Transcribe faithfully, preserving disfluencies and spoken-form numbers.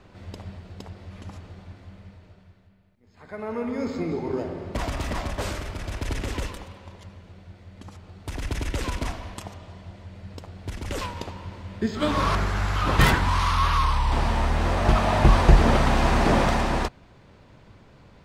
魚の匂いすんのこれ。一番